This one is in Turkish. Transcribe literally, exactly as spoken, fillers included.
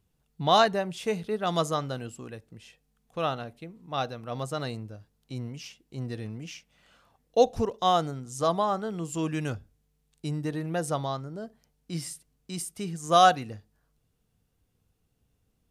Madem şehri Ramazan'dan nüzul etmiş. Kur'an-ı Hakim madem Ramazan ayında inmiş, indirilmiş, o Kur'an'ın zamanı nuzulünü, indirilme zamanını istihzar ile,